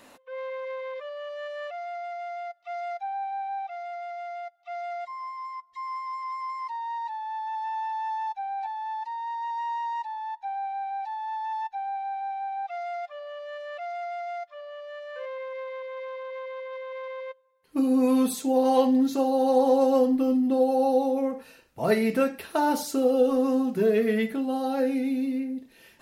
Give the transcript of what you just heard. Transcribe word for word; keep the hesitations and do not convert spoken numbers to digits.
Who swans on the Nore, by the castle they glide,